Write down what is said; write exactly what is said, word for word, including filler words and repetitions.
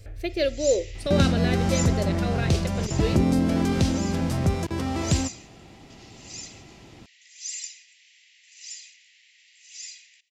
feccere goo so wama laabi temedere hawra e capanɗe joyi